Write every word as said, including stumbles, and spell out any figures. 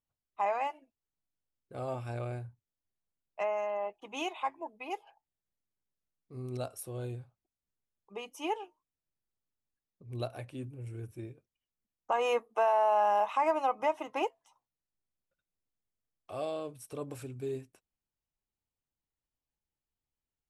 حيوان. اه حيوان. آه كبير، حجمه كبير. مم، لا صغير. بيطير. لا اكيد مش بيطير. طيب آه حاجة بنربيها في البيت. اه بتتربى في البيت.